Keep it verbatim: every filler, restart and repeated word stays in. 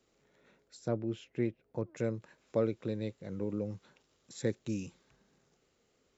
Saiboo Street Outram Polyclinic and Lorong Stangee